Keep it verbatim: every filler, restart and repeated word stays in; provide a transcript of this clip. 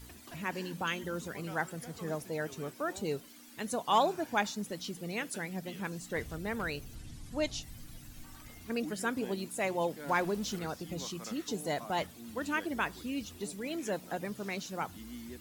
have any binders or any reference materials there to refer to. And so all of the questions that she's been answering have been coming straight from memory, which, I mean, for some people you'd say, well, why wouldn't she know it because she teaches it? But we're talking about huge, just reams of, of information about